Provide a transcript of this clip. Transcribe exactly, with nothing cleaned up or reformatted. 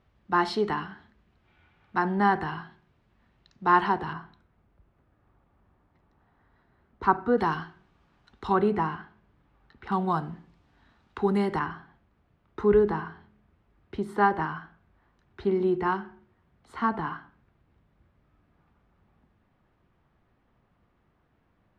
마시다, 만나다, 말하다. 바쁘다, 버리다, 병원, 보내다, 부르다, 비싸다, 빌리다, 사다.